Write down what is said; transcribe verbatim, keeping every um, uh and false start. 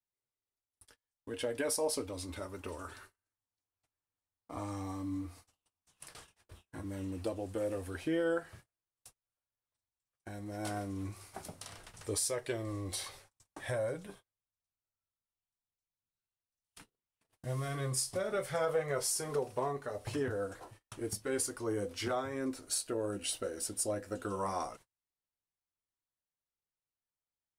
which I guess also doesn't have a door. Um, and then the double bed over here. And then the second head. And then instead of having a single bunk up here, it's basically a giant storage space. It's like the garage.